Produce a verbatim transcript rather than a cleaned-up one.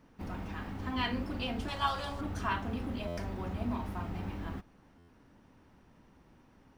ก่อนค่ะถ้างั้นคุณเอมช่วยเล่าเรื่องลูกค้าคนที่คุณเอมกังวลให้หมอฟังได้ไหมคะ